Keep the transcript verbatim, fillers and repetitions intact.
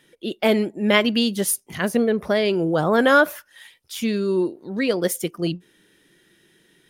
And Maddie B just hasn't been playing well enough to realistically